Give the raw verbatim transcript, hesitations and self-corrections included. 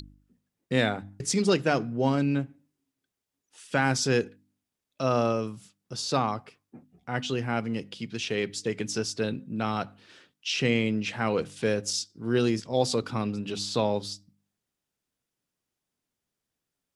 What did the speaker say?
Yeah. It seems like that one facet of a sock, actually having it keep the shape, stay consistent, not change how it fits, really also comes and just solves